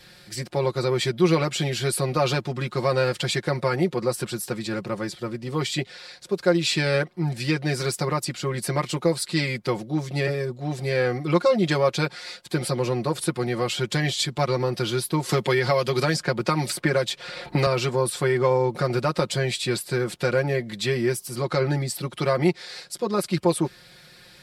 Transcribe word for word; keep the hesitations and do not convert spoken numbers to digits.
Exit poll okazały się dużo lepsze niż sondaże publikowane w czasie kampanii. Podlascy przedstawiciele Prawa i Sprawiedliwości spotkali się w jednej z restauracji przy ulicy Marczukowskiej. To w głównie, głównie lokalni działacze, w tym samorządowcy, ponieważ część parlamentarzystów pojechała do Gdańska, by tam wspierać na żywo swojego kandydata. Część jest w terenie, gdzie jest z lokalnymi strukturami. Z podlaskich posłów